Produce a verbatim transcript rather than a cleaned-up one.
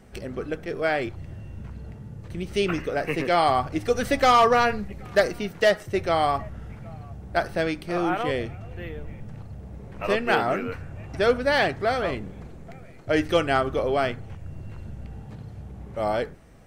But look at Ray. Can you see him? He's got that cigar. He's got the cigar, run! That's his death cigar. That's how he kills oh, I don't you. See him. Turn round. He's over there, glowing. Oh. oh, he's gone now. We've got away. Right.